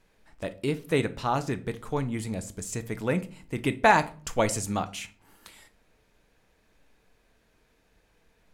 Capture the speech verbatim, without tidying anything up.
that if they deposited Bitcoin using a specific link, they'd get back twice as much.